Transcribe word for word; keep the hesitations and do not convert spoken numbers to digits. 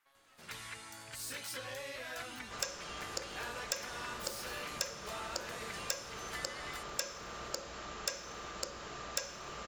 six a.m. and I can't say goodbye.